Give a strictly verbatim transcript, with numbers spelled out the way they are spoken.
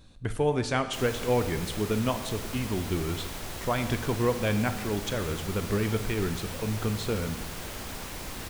Before this outstretched audience were the knots of evildoers, trying to cover up their natural terrors with a brave appearance of unconcern.